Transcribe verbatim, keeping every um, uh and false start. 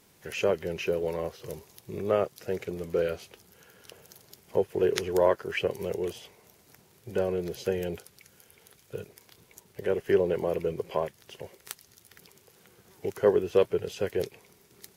A shotgun shell went off, so I'm not thinking the best. Hopefully it was a rock or something that was down in the sand. But I got a feeling it might have been the pot. So we'll cover this up in a second